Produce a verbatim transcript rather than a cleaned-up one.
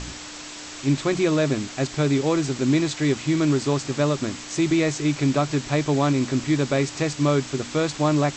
In twenty eleven, as per the orders of the Ministry of Human Resource Development, C B S E conducted Paper one in computer-based test mode for the first one lakh